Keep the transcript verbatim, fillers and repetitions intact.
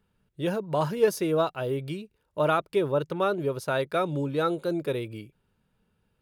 यह बाह्य सेवा आएगी और आपके वर्तमान व्यवसाय का मूल्यांकन करेगी।